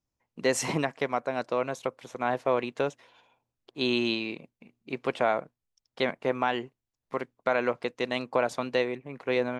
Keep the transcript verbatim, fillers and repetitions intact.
de escenas que matan a todos nuestros personajes favoritos y, y pucha, qué, qué mal por- para los que tienen corazón débil, incluyéndome.